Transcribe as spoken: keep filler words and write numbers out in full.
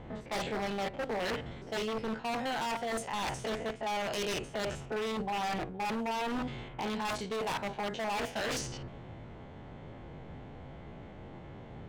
scheduling with the board. So you can call her office at six six zero, eight eight six, three one one one, and you have to do that before July first.